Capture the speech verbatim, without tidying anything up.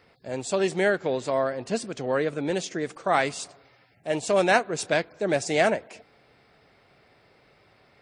And so these miracles are anticipatory of the ministry of Christ, and so in that respect, they're messianic.